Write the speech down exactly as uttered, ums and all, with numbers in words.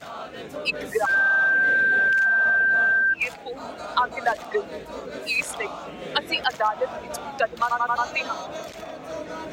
ਇੱਕ ਇਹ ਅੱਗ ਲੱਗ ਗਈ। ਇਸ ਲਈ ਅਸੀਂ ਅਦਾਲਤ ਵਿੱਚ ਮੁਕੱਦਮਾ ਪਾਉਂਦੇ ਹਾਂ।